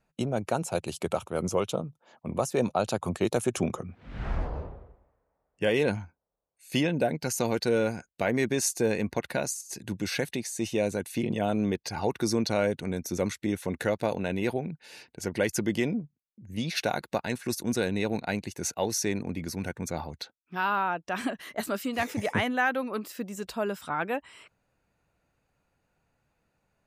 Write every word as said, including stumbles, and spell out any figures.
immer ganzheitlich gedacht werden sollte und was wir im Alltag konkret dafür tun können. Jael, vielen Dank, dass du heute bei mir bist äh, im Podcast. Du beschäftigst dich ja seit vielen Jahren mit Hautgesundheit und dem Zusammenspiel von Körper und Ernährung. Deshalb gleich zu Beginn. Wie stark beeinflusst unsere Ernährung eigentlich das Aussehen und die Gesundheit unserer Haut? Ja, da, erstmal vielen Dank für die Einladung und für diese tolle Frage.